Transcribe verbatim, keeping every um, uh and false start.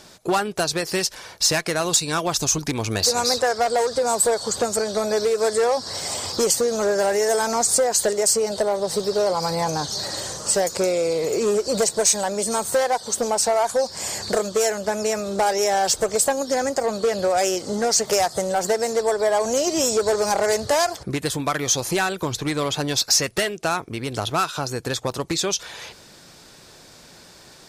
¿Cuántas veces se ha quedado sin agua estos últimos meses? Últimamente, la última fue justo enfrente donde vivo yo y estuvimos desde las diez de la noche hasta el día siguiente a las doce y pico de la mañana. O sea que, y, y después en la misma acera, justo más abajo, rompieron también varias, porque están continuamente rompiendo ahí, no sé qué hacen, las deben de volver a unir y vuelven a reventar. Vite es un barrio social construido en los años setenta, viviendas bajas de tres cuatro pisos.